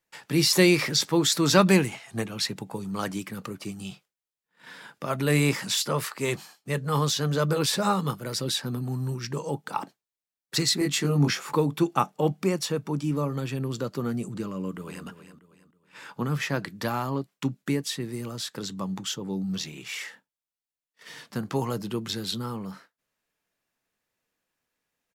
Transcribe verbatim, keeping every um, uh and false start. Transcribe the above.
Prý jste jich spoustu zabili, nedal si pokoj mladík naproti ní. Padly jich stovky, jednoho jsem zabil sám, vrazil jsem mu nůž do oka. Přisvědčil muž v koutu a opět se podíval na ženu, zda to na ní udělalo dojem. Ona však dál tupě civěla skrz bambusovou mříž. Ten pohled dobře znal.